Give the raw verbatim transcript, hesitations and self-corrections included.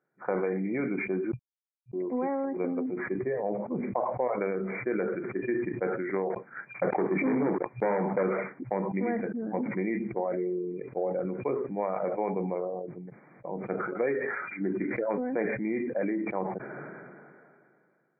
travaillent mieux de chez eux que ouais, ouais, dans la société. En plus, parfois, la, tu sais, la société, c'est pas toujours à côté de chez nous. Parfois, on passe trente minutes, ouais, trente minutes pour aller, pour aller à nos postes. Moi, avant, dans ma, dans mon ancien travail, je mettais quarante-cinq ouais. minutes, aller quarante-cinq.